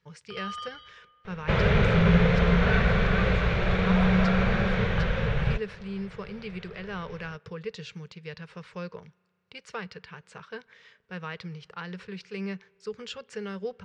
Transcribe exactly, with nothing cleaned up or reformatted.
aus die erste. Bei weiteren viele fliehen vor individueller oder politisch motivierter Verfolgung. Die zweite Tatsache: Bei weitem nicht alle Flüchtlinge suchen Schutz in Europa.